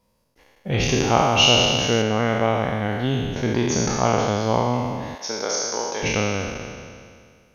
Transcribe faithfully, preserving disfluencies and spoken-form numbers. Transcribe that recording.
Echte Partnerschaften für erneuerbare Energien, für dezentrale Versorgung sind das Gebot der Stunde.